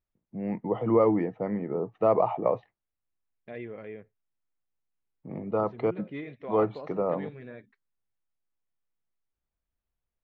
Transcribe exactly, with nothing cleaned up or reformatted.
و- وحلو قوي يعني، فاهم؟ يبقى في دهب احلى اصلا. ايوه ايوه. يعني بس دهب بقول كده لك ايه، انتوا فايبس قعدتوا اصلا كام كده. يوم هناك؟